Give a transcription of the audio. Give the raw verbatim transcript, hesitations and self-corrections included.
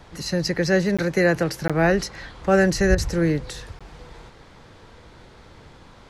sense que s'hagin retirat els treballs, poden ser destruïts.